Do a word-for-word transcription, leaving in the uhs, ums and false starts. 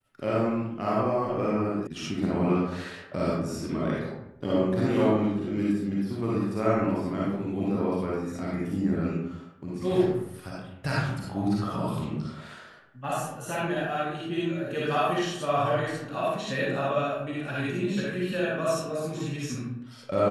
Ähm, aber, äh, es spielt keine Rolle, äh, das ist immer Echo. Ähm, kann ich auch mit mit mit Zuversicht sagen, aus dem einfachen Grund heraus, weil sie ist Argentinierin und sie kann Oh. verdammt gut kochen. Was sagen wir, äh, ich bin geografisch zwar halbwegs gut aufgestellt, aber mit argentinischer Küche, was was muss ich wissen?